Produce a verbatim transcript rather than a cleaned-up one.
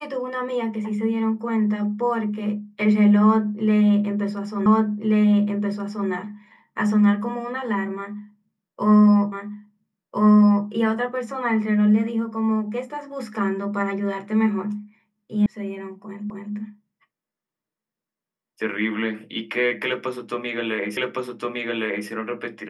Tuve una amiga que sí se dieron cuenta porque el reloj le empezó a sonar, le empezó a sonar, a sonar como una alarma, o, o, y a otra persona el reloj le dijo como, ¿qué estás buscando para ayudarte mejor? Y se dieron cuenta. Terrible. ¿Y qué, qué le pasó a tu amiga? ¿Le, qué le pasó a tu amiga? ¿Le hicieron repetir